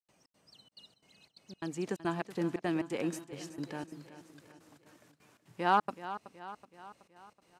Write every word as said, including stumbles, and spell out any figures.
Man sieht es nachher auf den Bildern, wenn sie ängstlich sind. Dann. Ja, ja, ja, ja, ja.